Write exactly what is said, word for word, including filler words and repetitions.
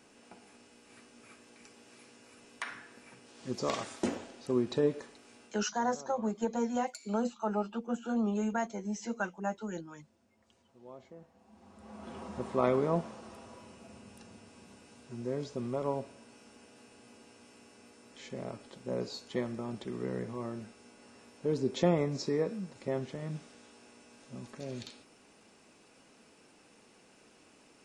It's off. So we take... Euskarazko Wikipediak noizko lortuko zuen milioi bat edizio kalkulatu genuen. The washer, the flywheel, and there's the metal shaft that is jammed onto very hard. There's the chain, see it? The cam chain? Okay.